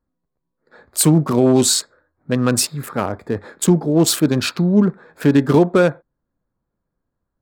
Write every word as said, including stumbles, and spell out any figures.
Zu groß, wenn man sie fragte, zu groß für den Stuhl, für die Gruppe.